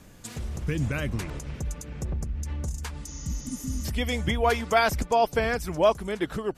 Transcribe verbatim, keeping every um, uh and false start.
Ben Bagley. Thanksgiving, B Y U basketball fans, and welcome into Cougar